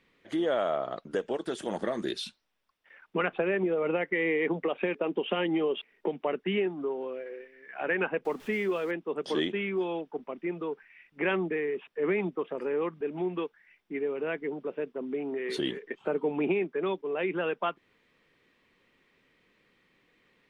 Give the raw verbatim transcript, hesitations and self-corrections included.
Aquí a Deportes con los Grandes. Buenas tardes, Emio. De verdad que es un placer tantos años compartiendo eh, arenas deportivas, eventos deportivos, sí. compartiendo grandes eventos alrededor del mundo, y de verdad que es un placer también eh, sí. estar con mi gente, ¿no? Con la isla de Pat.